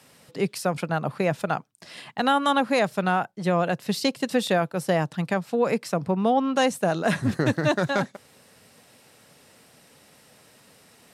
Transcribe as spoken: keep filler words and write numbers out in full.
yxan från en av cheferna. En annan av cheferna gör ett försiktigt försök och säger att han kan få yxan på måndag istället.